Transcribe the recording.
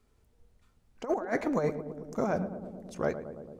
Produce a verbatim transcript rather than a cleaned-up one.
Don't worry, I can wait. Go ahead. It's right.